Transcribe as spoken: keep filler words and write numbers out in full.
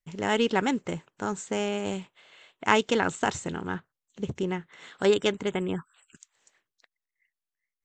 le va a abrir la mente. Entonces, hay que lanzarse nomás, Cristina. Oye, qué entretenido.